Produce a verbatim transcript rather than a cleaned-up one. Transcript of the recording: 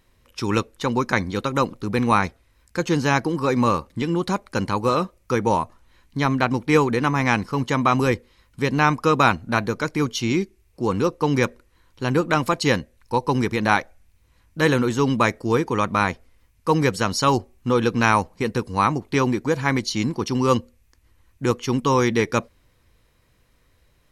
chủ lực trong bối cảnh nhiều tác động từ bên ngoài. Các chuyên gia cũng gợi mở những nút thắt cần tháo gỡ, cởi bỏ nhằm đạt mục tiêu đến năm hai không ba không, Việt Nam cơ bản đạt được các tiêu chí của nước công nghiệp, là nước đang phát triển, có công nghiệp hiện đại. Đây là nội dung bài cuối của loạt bài Công nghiệp giảm sâu, nội lực nào hiện thực hóa mục tiêu nghị quyết hai mươi chín của Trung ương, được chúng tôi đề cập